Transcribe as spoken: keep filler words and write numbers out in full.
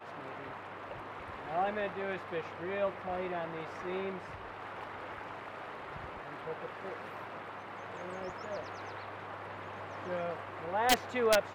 All I'm going to do is fish real tight on these seams and put the fish right there. So the last two ups